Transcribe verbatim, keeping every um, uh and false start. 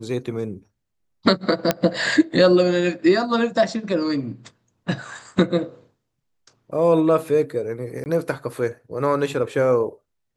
زهقت منه. يلا بينا نفت... يلا نفتح شركة انا وانت. اه والله فاكر يعني نفتح كافيه ونقعد نشرب شاي